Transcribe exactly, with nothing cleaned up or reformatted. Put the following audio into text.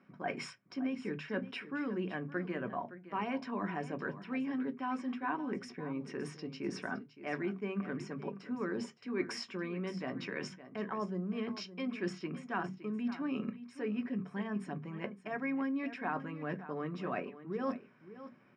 place to make your trip truly unforgettable. Viator has over three hundred thousand travel experiences to choose from. Everything from simple tours to extreme adventures and all the niche, interesting stuff in between. So you can plan something that everyone you're traveling with will enjoy. Real